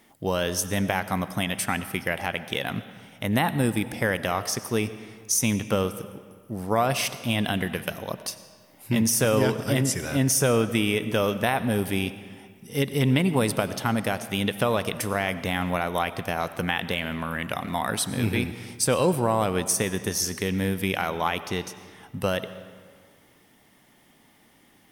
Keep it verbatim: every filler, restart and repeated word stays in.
was them back on the planet trying to figure out how to get him. And that movie, paradoxically, seemed both rushed and underdeveloped. And so, yeah, I can and, see that. And so the, the that movie, it, in many ways, by the time it got to the end, it felt like it dragged down what I liked about the Matt Damon Marooned on Mars movie. Mm-hmm. So overall, I would say that this is a good movie. I liked it, but